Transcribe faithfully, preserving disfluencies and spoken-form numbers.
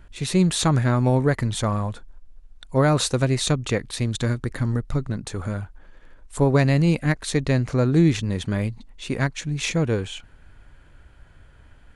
She seems somehow more reconciled, or else the very subject seems to have become repugnant to her, for when any accidental allusion is made, she actually shudders.